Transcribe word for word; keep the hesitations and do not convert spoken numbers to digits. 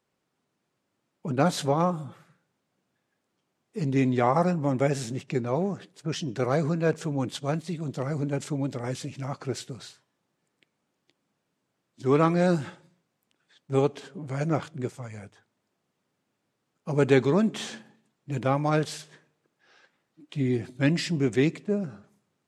Und das war in den Jahren, man weiß es nicht genau, zwischen dreihundertfünfundzwanzig und dreihundertfünfunddreißig nach Christus. So lange wird Weihnachten gefeiert. Aber der Grund, der damals die Menschen bewegte,